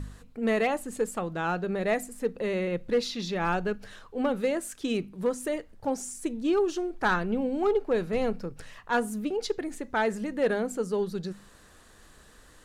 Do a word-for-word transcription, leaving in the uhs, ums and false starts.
merece ser saudada, merece ser é, prestigiada, uma vez que você conseguiu juntar em um único evento as vinte principais lideranças, ouso dizer,